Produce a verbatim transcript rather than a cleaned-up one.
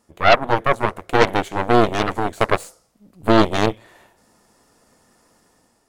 inkább. Ugye az volt a kérdés, hogy a végén, a fogjuk szakasz végén